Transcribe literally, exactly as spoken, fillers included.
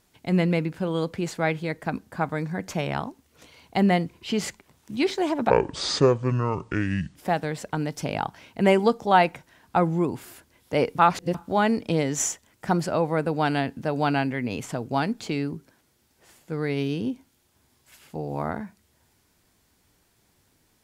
And then maybe put a little piece right here com covering her tail. And then she's usually have about, about seven or eight feathers on the tail. And they look like a roof. They, one is comes over the one, uh, the one underneath. So one, two, three, four,